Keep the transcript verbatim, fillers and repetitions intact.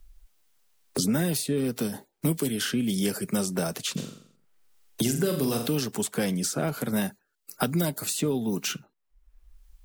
Зная все это, мы порешили ехать на сдаточный. Езда была тоже, пускай не сахарная, однако все лучше.